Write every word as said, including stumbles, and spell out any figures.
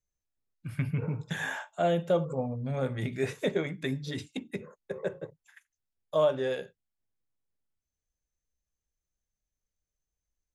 Ai, tá bom, meu amiga, eu entendi. Olha,